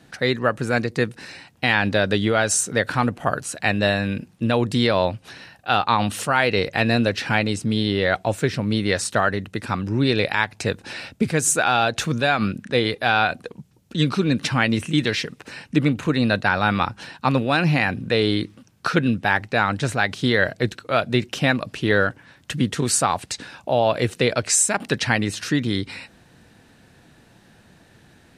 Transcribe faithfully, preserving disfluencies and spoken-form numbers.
trade representative and uh, the U S, their counterparts, and then no deal uh, on Friday. And then the Chinese media, official media, started to become really active because uh, to them, they uh, including the Chinese leadership, they've been put in a dilemma. On the one hand, they couldn't back down, just like here. It, uh, they can't appear to be too soft. Or if they accept the Chinese treaty,